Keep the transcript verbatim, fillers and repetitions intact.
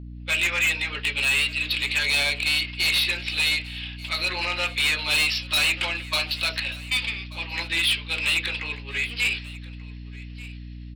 पहली बार इन्नी वड्डी बनाई जिस लिखा गया कि एशियंस लिए अगर उन्हों का बी एम आई सताई पॉइंट पांच तक है और उन्होंने शुगर नहीं कंट्रोल हो रही